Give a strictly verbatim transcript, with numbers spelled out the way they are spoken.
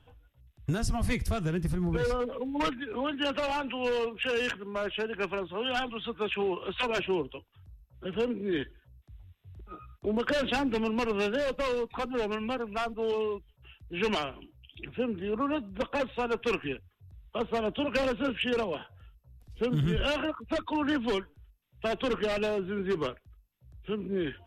نسمع فيك تفضل انت في المباشر. ولدي ولدي عنده يخدم مع شركه فرنسويه عنده ستة شهور سبع شهور تو فهمتني وما كانش عنده من المرض هذا تو تقدم من المرض عنده جمعه فهمتني الولد قص على تركيا قص على تركيا على اساس باش يروح فهمتني اخر فكروا لي فول تاع تركيا على زنزبار فهمتني